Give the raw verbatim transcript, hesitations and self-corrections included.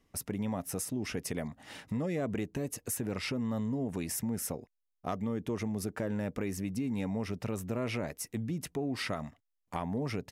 восприниматься слушателем, но и обретать совершенно новый смысл. Одно и то же музыкальное произведение может раздражать, бить по ушам, а может